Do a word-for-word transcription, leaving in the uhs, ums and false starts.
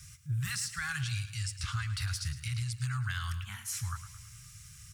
This strategy is time-tested. It has been around yes. for